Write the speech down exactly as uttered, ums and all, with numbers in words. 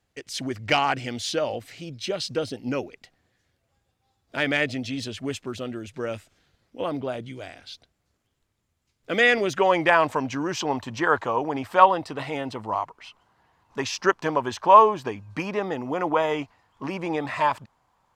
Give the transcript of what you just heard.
it's with God himself. He just doesn't know it. I imagine Jesus whispers under his breath, well, I'm glad you asked. A man was going down from Jerusalem to Jericho when he fell into the hands of robbers. They stripped him of his clothes, they beat him and went away, leaving him half dead.